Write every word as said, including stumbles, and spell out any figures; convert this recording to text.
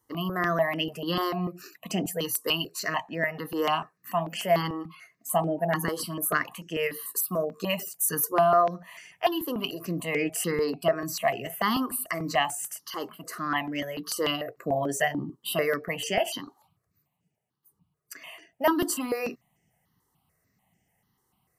an email or an E D M, potentially a speech at your end of year function. Some organisations like to give small gifts as well. Anything that you can do to demonstrate your thanks and just take the time really to pause and show your appreciation. Number two,